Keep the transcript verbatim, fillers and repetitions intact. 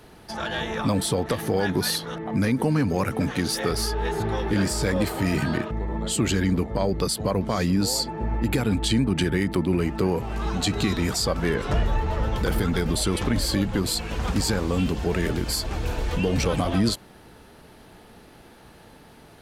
Não solta fogos, nem comemora conquistas. Ele segue firme, sugerindo pautas para o país e garantindo o direito do leitor de querer saber, defendendo seus princípios e zelando por eles. Bom jornalismo